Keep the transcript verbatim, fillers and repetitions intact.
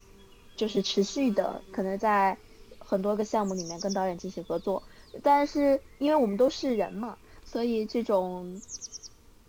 就是持续的可能在很多个项目里面跟导演进行合作，但是因为我们都是人嘛，所以这种